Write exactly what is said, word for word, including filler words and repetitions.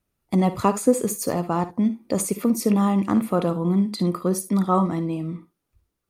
In der Praxis ist zu erwarten, dass die funktionalen Anforderungen den größten Raum einnehmen.